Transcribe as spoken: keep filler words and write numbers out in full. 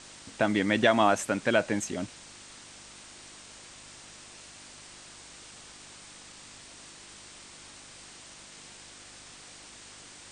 también me llama bastante la atención.